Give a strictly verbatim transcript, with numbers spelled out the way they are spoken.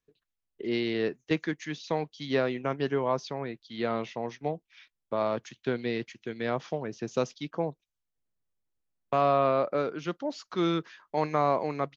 Et dès que tu sens qu'il y a une amélioration et qu'il y a un changement, bah, tu te mets, tu te mets à fond et c'est ça ce qui compte. Bah, euh, je pense que on a, on a